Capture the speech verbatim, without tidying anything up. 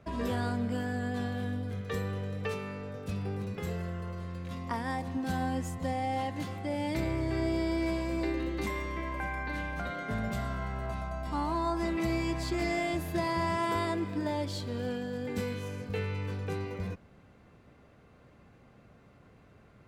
Younger, at most everything, all the riches and pleasures.